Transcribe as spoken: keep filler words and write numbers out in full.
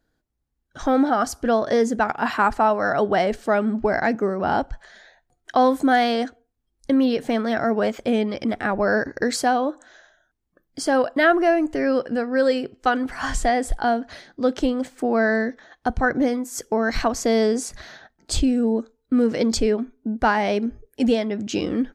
home hospital is about a half hour away from where I grew up. All of my immediate family are within an hour or so. So now I'm going through the really fun process of looking for apartments or houses to move into by the end of June.